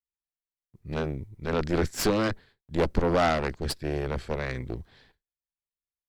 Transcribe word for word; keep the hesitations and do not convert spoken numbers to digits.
nel, nella direzione di approvare questi referendum.